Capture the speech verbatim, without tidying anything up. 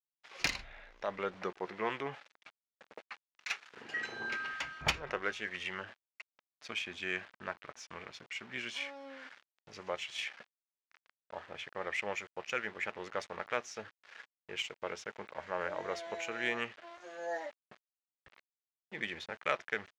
tablet do podglądu. Na tablecie widzimy, co się dzieje na klatce. Można sobie przybliżyć, zobaczyć. O, da się kamera przełączy w podczerwień, bo światło zgasło na klatce. Jeszcze parę sekund. O, mamy obraz podczerwieni. I widzimy sobie klatkę.